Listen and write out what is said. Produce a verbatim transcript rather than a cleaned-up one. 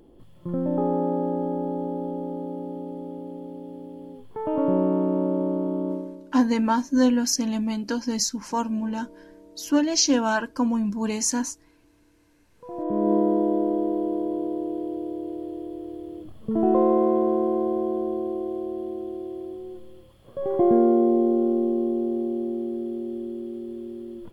Además de los elementos de su fórmula, suele llevar como impurezas